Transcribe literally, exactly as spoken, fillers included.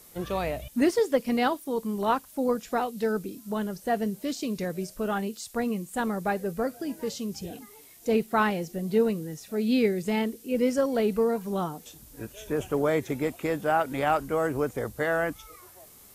Enjoy it. This is the Canal Fulton Lock four Trout Derby, one of seven fishing derbies put on each spring and summer by the Berkeley fishing team. Dave Fry has been doing this for years, and it is a labor of love. It's just a way to get kids out in the outdoors with their parents